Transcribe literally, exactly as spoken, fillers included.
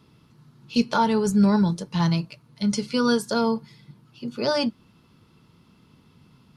He thought it was normal to panic and to feel as though he really